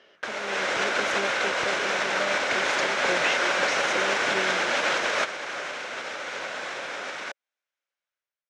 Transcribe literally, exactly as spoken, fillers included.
Community is located in the northeastern portion of Saint Louis.